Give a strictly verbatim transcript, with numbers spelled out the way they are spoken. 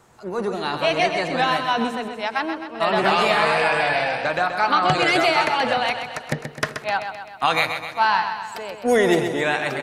Gue juga nggak hafal liriknya sebenarnya. Nggak bisa bisa ya kan? Oh, dadakan. Ya, ya, ya, ya. Dadakan. Maklumin aja ya kalau jelek. Ya. Oke. Five, six. Wih, gila.